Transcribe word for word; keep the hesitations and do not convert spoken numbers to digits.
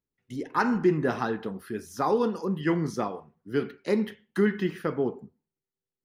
Die Anbindehaltung für Sauen und Jungsauen wird endgültig verboten.